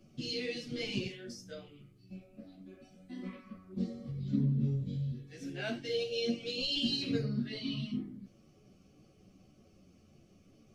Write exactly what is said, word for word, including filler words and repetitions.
Ears made of stone. There's nothing in me moving.